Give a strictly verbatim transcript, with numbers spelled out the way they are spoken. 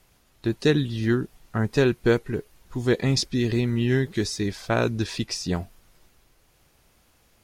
De tels lieux, un tel peuple, pouvaient inspirer mieux que ces fades fictions.